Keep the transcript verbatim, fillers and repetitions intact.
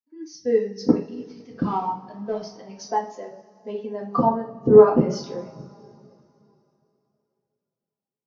Wooden spoons were easy to carve and thus inexpensive, making them common throughout history.